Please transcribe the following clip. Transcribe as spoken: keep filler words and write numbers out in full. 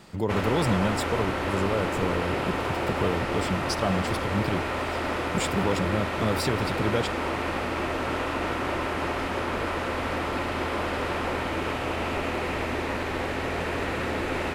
Города Грозный у меня до сих пор вызывает такое очень странное чувство внутри. Очень тревожно, да? Все вот эти передачи.